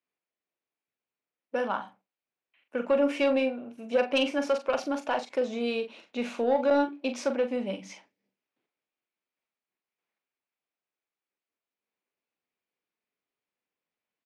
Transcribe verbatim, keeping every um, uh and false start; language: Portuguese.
Vai lá. Procure um filme, já pense nas suas próximas táticas de de fuga e de sobrevivência.